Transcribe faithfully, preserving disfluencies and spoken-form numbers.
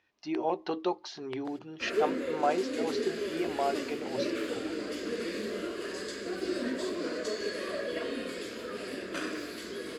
Die orthodoxen Juden stammten meist aus dem ehemaligen Ostblock.